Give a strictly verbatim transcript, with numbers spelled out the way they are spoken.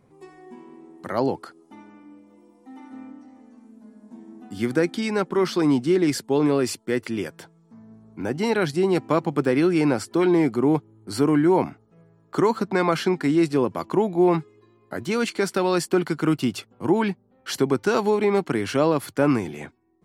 Пролог. Евдокии на прошлой неделе исполнилось пять лет. На день рождения папа подарил ей настольную игру «За рулем». Крохотная машинка ездила по кругу, а девочке оставалось только крутить руль, чтобы та вовремя проезжала в тоннели.